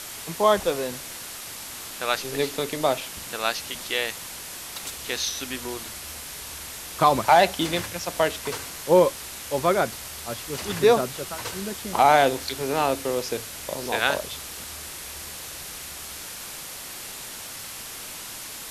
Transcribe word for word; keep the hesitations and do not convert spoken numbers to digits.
Não importa, velho. Relaxa, os negros estão aqui embaixo. Relaxa que aqui é. Que é submundo. Calma. Ah, é aqui, vem pra essa parte aqui. Ô, ô vagabundo, acho que o civilizado já tá vindo aqui. Ah, eu não consigo fazer nada pra você. Fala, não, pode.